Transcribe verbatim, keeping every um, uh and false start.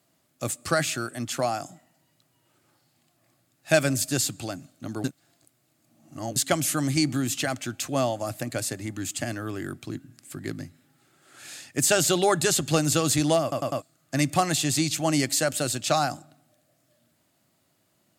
of pressure and trial. Heaven's discipline, number one. No, this comes from Hebrews chapter twelve. I think I said Hebrews ten earlier. Please forgive me. It says, the Lord disciplines those he loves, and he punishes each one he accepts as a child.